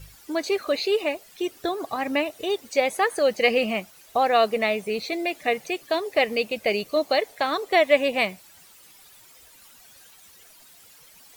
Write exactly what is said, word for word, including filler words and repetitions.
मुझे खुशी है कि तुम और मैं एक जैसा सोच रहे हैं और ऑर्गेनाइजेशन में खर्चे कम करने के तरीकों पर काम कर रहे हैं।